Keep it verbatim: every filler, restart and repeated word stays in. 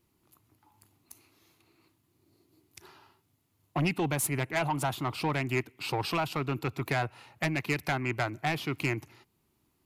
A nyitóbeszédek elhangzásának sorrendjét sorsolással döntöttük el, ennek értelmében elsőként